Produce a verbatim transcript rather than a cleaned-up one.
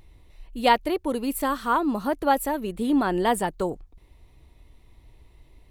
यात्रेपूर्वीचा हा महत्त्वाचा विधी मानला जातो.